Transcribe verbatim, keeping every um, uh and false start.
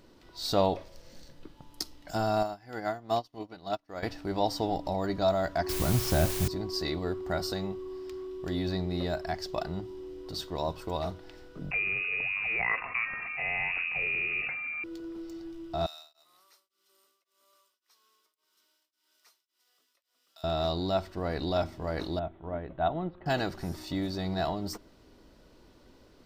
So uh, here we are, mouse movement left, right. We've also already got our X button set. As you can see, we're pressing, we're using the uh, X button to scroll up, scroll down. Uh, uh, left, right, left, right, left, right. That one's kind of confusing. That one's